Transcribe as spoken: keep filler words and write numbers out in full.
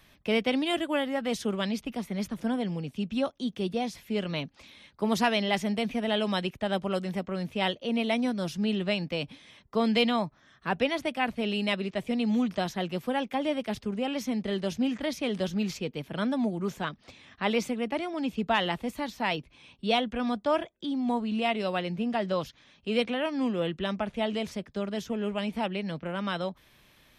que determinó irregularidades urbanísticas en esta zona del municipio y que ya es firme. Como saben, la sentencia de la Loma dictada por la Audiencia Provincial en el año dos mil veinte condenó a penas de cárcel, inhabilitación y multas al que fuera alcalde de Casturdiales entre el dos mil tres y el dos mil siete, Fernando Muguruza, al exsecretario municipal, a César Saiz, y al promotor inmobiliario, Valentín Galdós, y declaró nulo el plan parcial del sector de suelo urbanizable no programado